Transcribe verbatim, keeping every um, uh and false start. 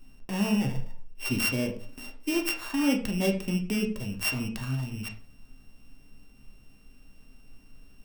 Oh, she said, it's hard to make them do things sometimes.